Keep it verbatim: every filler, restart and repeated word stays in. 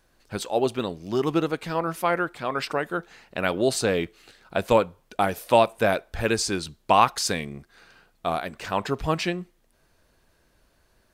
has always been a little bit of a counter fighter, counter striker, and I will say, I thought I thought that Pettis' boxing uh, and counter punching